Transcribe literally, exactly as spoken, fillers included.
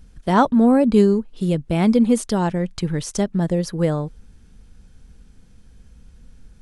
Without more ado, he abandoned his daughter to her stepmother's will.